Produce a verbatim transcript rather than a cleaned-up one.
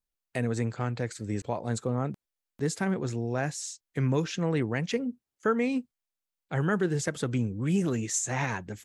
and it was in context of these plot lines going on. This time it was less emotionally wrenching for me. I remember this episode being really sad. The